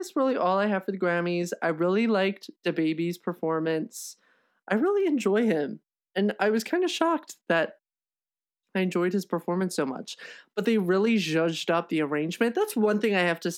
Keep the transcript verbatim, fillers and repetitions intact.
that's really all I have for the Grammys. I really liked DaBaby's performance. I really enjoy him. And I was kind of shocked that I enjoyed his performance so much. But they really zhuzhed up the arrangement. That's one thing I have to